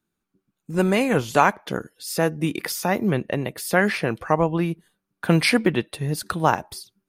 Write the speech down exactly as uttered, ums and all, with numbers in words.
The mayor's doctor said the excitement and exertion probably contributed to his collapse.